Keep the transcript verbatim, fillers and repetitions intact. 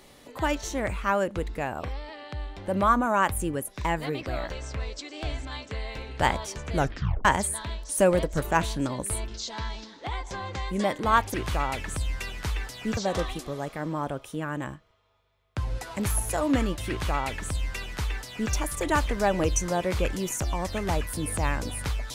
quite sure how it would go. The mamarazzi was everywhere. But, like us, so were the professionals. We met lots of dogs. We have other people like our model, Kiana. And so many cute dogs. We tested out the runway to let her get used to all the lights and sounds.